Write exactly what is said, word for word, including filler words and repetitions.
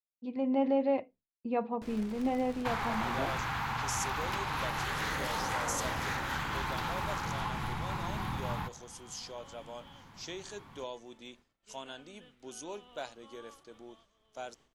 ilgili neleri yapabildi, neleri yapamadı? قصه دار لطیفی داشت از سبک بگاه‌ها و خوانندگان آن یا به خصوص شادروان شیخ داوودی خواننده بزرگ بهره گرفته بود.